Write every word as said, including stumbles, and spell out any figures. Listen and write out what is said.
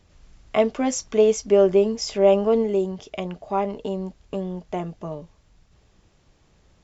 Empress Place Building Serangoon Link and Kwan Im Tng Temple